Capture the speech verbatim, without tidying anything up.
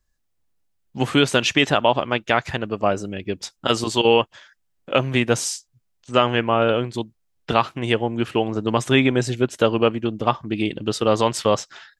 Wofür es dann später aber auf einmal gar keine Beweise mehr gibt. Also so irgendwie, dass, sagen wir mal, irgend so Drachen hier rumgeflogen sind. Du machst regelmäßig Witze darüber, wie du einem Drachen begegnet bist oder sonst was.